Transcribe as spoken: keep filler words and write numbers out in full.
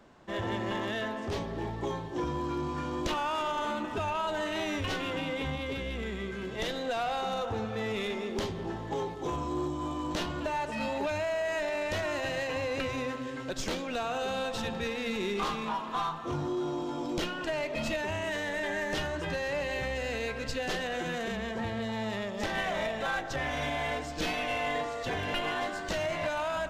A true love should be. Take a chance, take a chance. Take a chance, chance, chance. Take a